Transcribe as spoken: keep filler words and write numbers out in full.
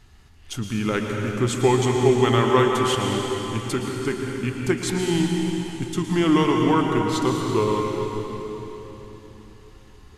to be like, because for example, when I write a song, it, took, take, it takes me, it took me a lot of work and stuff, but